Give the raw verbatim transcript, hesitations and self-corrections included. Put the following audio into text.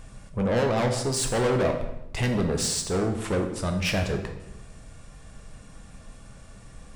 When all else is swallowed up, tenderness still floats unshattered.